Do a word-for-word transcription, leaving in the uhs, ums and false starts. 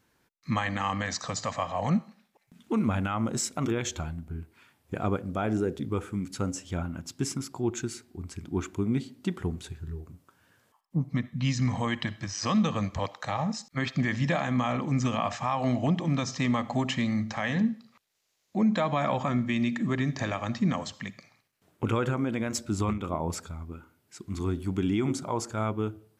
Mein Name ist Christopher Raun. Und mein Name ist Andreas Steinebühl. Wir arbeiten beide seit über fünfundzwanzig Jahren als Business Coaches und sind ursprünglich Diplompsychologen. Und mit diesem heute besonderen Podcast möchten wir wieder einmal unsere Erfahrungen rund um das Thema Coaching teilen und dabei auch ein wenig über den Tellerrand hinausblicken. Und heute haben wir eine ganz besondere Ausgabe. Das ist unsere Jubiläumsausgabe